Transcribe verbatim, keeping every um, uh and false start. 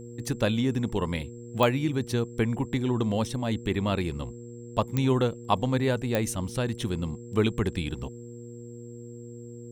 വെച്ച് തല്ലിയതിനു പുറമെ വഴിയിൽ വെച്ച് പെൺകുട്ടികളോട് മോശമായി പെരുമാറിയെന്നും പത്നിയോട് അപമര്യാദയായി സംസാരിച്ചുവെന്നും വെളിപ്പെടുത്തിയിരുന്നു.